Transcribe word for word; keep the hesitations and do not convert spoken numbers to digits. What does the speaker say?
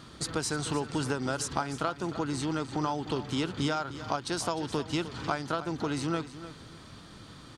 pe sensul opus de mers, a intrat în coliziune cu un autotir, iar acest autotir a intrat în coliziune